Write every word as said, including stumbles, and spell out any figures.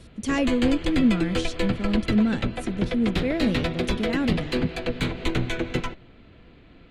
The tiger went through the marsh and fell into the mud so that he was barely able to get out again.